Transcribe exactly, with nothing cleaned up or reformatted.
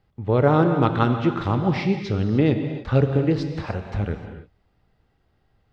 وٲران مکانچہِ خاموشی ژٲنۍ مےٚ تھٔر کٔنڈِس تھرٕ تھرٕ۔